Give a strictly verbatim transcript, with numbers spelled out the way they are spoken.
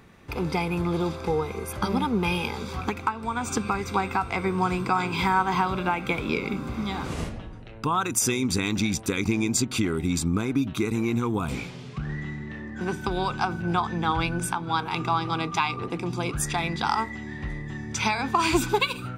of dating little boys. I want a man. Like, I want us to both wake up every morning going, how the hell did I get you? Yeah. But it seems Angie's dating insecurities may be getting in her way. The thought of not knowing someone and going on a date with a complete stranger terrifies me.